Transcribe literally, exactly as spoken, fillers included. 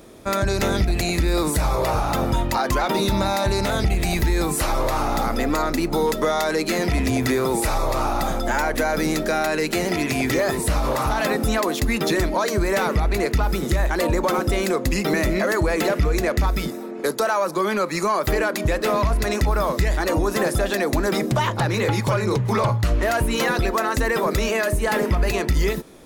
I don't believe you. I drop in my and I believe you. I make my people proud, they can't believe you. I drive in car, they can't believe you. I don't think I was street gym. All you with that rapping, they clapping, yeah. And they label on saying the big man. Everywhere they're blowing their poppy. They thought I was going up, you gon' fade up, be dead, they were us many order. Yeah. And they was in a session, they wanna be back. I mean, they be calling to pull up. They see young, they wanna say they for me, they see how they begging P A.